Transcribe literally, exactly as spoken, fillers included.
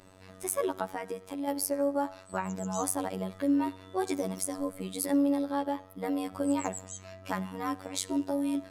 تسلق فادي التلة بصعوبة، وعندما وصل إلى القمة وجد نفسه في جزء من الغابة لم يكن يعرفه. كان هناك عشب طويل